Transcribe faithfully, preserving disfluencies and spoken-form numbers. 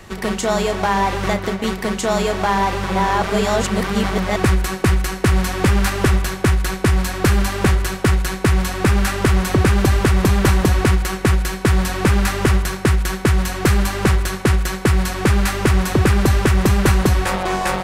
Control your body, let the beat control your body. На обоёшь мы гипнот.